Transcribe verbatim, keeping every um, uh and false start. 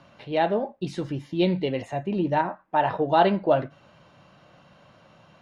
y suficiente versatilidad para jugar en cualquier